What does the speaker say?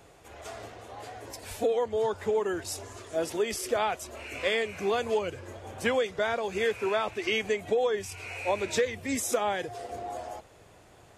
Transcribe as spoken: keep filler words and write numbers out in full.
Four more quarters as Lee Scott and Glenwood doing battle here throughout the evening. Boys on the J V side